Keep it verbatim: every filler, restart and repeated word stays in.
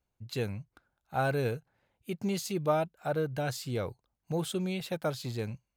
जों आरो इतनी सी बात आरो दासीआव मौसमी चटर्जीजों